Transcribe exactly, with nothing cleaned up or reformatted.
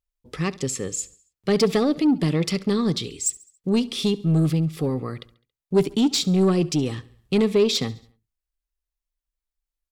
practices. By developing better technologies, we keep moving forward with each new idea, innovation,